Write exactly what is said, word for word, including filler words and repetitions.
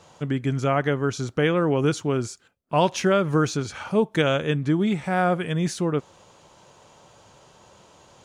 It'll be Gonzaga versus Baylor. Well, this was Ultra versus Hoka. And do we have any sort of